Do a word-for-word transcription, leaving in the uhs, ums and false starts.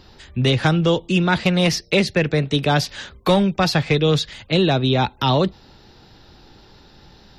dejando imágenes esperpénticas con pasajeros en la vía A ocho.